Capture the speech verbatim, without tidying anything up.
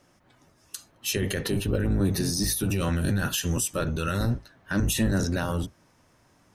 شرکت‌هایی که برای محیط زیست و جامعه نقش مثبت دارن همچنین از لحاظ